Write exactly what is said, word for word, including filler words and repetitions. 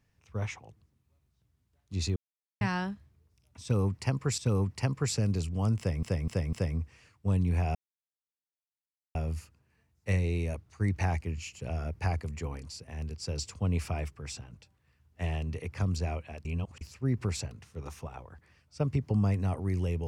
threshold. Do you see? Yeah. So ten percent, so ten percent is one thing, thing, thing, thing when you have, have a, a prepackaged uh, pack of joints and it says twenty-five percent and it comes out at, you know, three percent for the flower. Some people might not relabel